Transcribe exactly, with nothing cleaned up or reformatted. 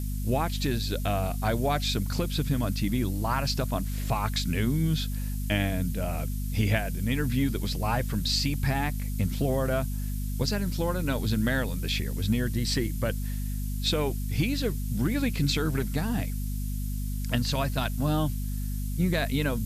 watched his. Uh, I watched some clips of him on T V. A lot of stuff on Fox News, and uh, he had an interview that was live from C PAC in Florida. Was that in Florida? No, it was in Maryland this year. It was near D C. But so he's a really conservative guy, and so I thought, well, you got you know.